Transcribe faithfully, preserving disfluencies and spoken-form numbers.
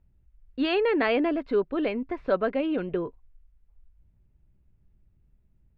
ఏన నయనల చూపు లెంత సొబగైయుండు.